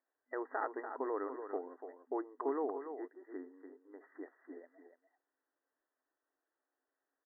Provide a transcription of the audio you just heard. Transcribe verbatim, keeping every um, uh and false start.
è usato in colore uniforme o in colori e disegni messi assieme.